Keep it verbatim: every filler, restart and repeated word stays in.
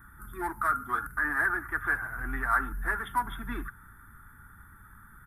يرقد هذا الكفاءة اللي عين هذا شنو باش يدير؟